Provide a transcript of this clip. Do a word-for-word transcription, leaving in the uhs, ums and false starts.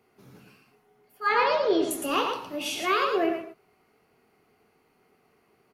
Following its death, a shrine was